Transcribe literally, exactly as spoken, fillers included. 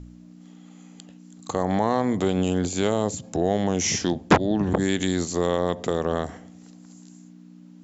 команда нельзя с помощью пульверизатора